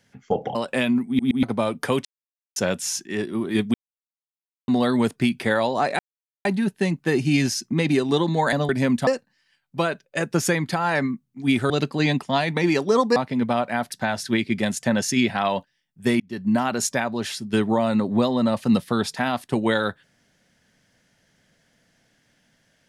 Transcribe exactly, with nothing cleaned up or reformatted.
football. And we, we talk about coach sets. It, it, similar with Pete Carroll. I, I I do think that he's maybe a little more analytical him to it, but at the same time, we heard politically inclined, maybe a little bit talking about after past week against Tennessee, how they did not establish the run well enough in the first half to where